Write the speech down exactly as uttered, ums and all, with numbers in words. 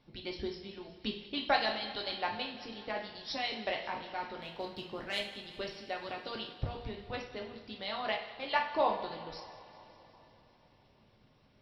dei suoi sviluppi. Il pagamento della mensilità di dicembre, arrivato nei conti correnti di questi lavoratori proprio in queste ultime ore, e l'acconto dello Stato